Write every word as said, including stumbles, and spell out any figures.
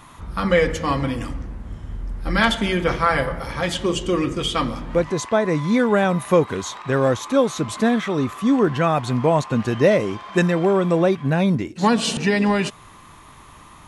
I'm Mayor Tom Menino. I'm asking you to hire a high school student this summer. But despite a year-round focus, there are still substantially fewer jobs in Boston today than there were in the late nineties. Once January